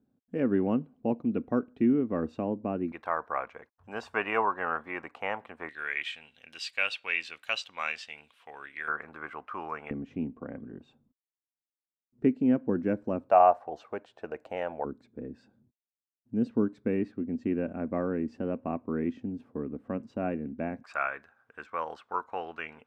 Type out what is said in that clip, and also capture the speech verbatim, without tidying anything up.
Hey everyone, welcome to part two of our solid body guitar project. In this video we're going to review the cam configuration and discuss ways of customizing for your individual tooling and machine parameters. Picking up where Jeff left off, we'll switch to the cam workspace. In this workspace we can see that I've already set up operations for the front side and back side, as well as work holding